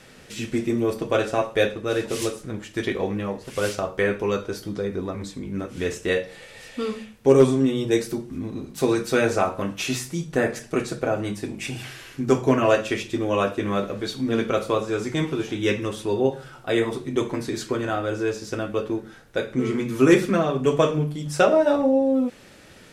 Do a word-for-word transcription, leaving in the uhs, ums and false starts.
G P T mělo sto padesát pět a tady tohle, nebo čtyři O mělo sto padesát pět, podle testů tady tohle musí mít na dvě stě. Hmm. Porozumění textu, co, co je zákon. Čistý text, proč se právníci učí dokonale češtinu a latinu, aby uměli pracovat s jazykem, protože jedno slovo a jeho dokonce i skloněná verze, jestli se nepletu, tak může mít vliv na dopadnutí celého